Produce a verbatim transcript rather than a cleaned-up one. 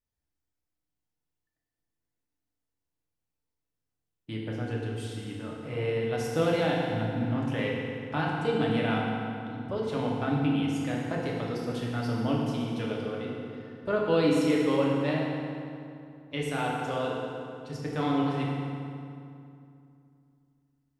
Il personaggio è già uscito. E la storia, in- inoltre, parte in maniera un po', diciamo, bambinesca. Infatti ha fatto storcere il naso a molti giocatori. Però poi si evolve. Esatto. Ci aspettavamo qualcosa di